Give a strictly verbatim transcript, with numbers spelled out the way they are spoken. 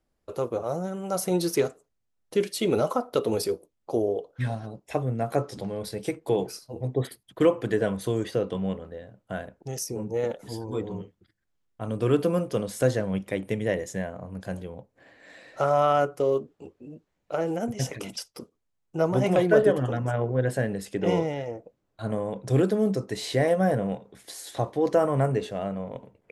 多分あんな戦術やってるチームなかったと思うんですよ。こいやー、多分なかったと思いますね。結う、構、そ本当クロップ出たのもそういう人だと思うので、はい。うですよ本当ね。すごいと思う。うん。あの、ドルトムントのスタジアムを一回行ってみたいですね。あんな感じも。あーあと、あれ何でしたっけ？なんか、ちょっと名前が僕もスタジアムの今出てこないです。名前を思い出せないんですけど、ええあの、ドルトムントって試合前のサポーターの何でしょう、あの、